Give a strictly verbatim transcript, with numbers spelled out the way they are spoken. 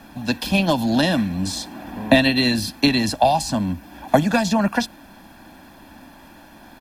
The King of Limbs, and it is it is awesome. Are you guys doing a Christmas?